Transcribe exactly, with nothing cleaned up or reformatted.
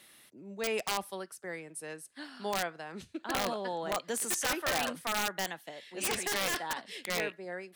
way awful experiences. More of them. Oh, well, this is suffering for our benefit. We appreciate that. Great. You're very